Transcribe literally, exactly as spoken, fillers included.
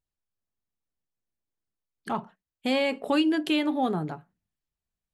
あ、へえ、子犬系の方なんだ。